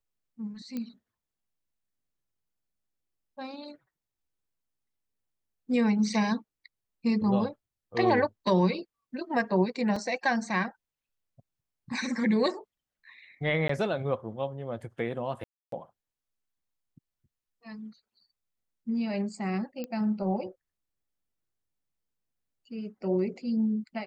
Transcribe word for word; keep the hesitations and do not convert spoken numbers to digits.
Oh, sì. Thấy nhiều ánh sáng thì Đúng rồi. tối. Tức là Ừ, lúc tối, lúc mà tối thì nó sẽ càng sáng. Có đúng không? nghe nghe rất là ngược đúng không, nhưng mà thực tế đó là thế. Càng nhiều ánh sáng thì càng tối. Thì tối thì lại